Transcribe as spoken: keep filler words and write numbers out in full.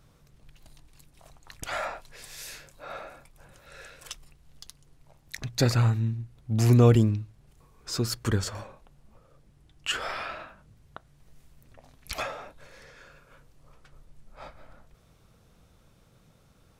짜잔, 문어링 소스 뿌려서 촤.